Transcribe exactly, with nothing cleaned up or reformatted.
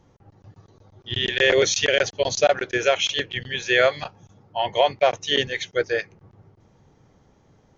Il est aussi responsable des archives du muséum, en grande partie inexploitées.